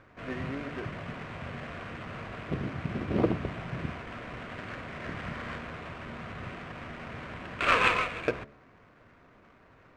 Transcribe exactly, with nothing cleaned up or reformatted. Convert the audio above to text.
Bem-vindo.